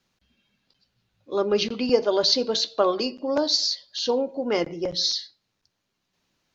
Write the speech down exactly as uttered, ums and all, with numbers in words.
La majoria de les seves pel·lícules són comèdies.